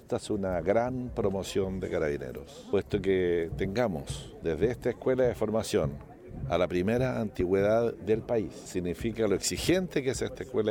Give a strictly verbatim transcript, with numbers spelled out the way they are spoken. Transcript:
Esta es una gran promoción de Carabineros, puesto que tengamos desde esta escuela de formación a la primera antigüedad del país. Significa lo exigente que es esta escuela